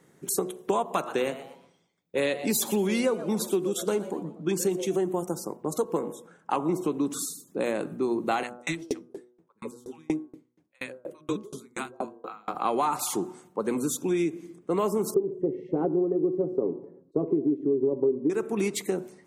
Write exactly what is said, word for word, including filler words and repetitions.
O Santo topa até é, excluir alguns produtos da, do incentivo à importação. Nós topamos. Alguns produtos é, do, da área têxtil, podemos excluir. É, produtos ligados ao, ao aço, podemos excluir. Então nós não estamos fechados numa negociação. Só que existe hoje uma bandeira política